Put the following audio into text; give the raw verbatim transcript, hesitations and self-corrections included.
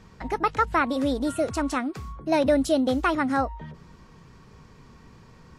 cướp bắt cóc và bị hủy đi sự trong trắng. Lời đồn truyền đến tai hoàng hậu.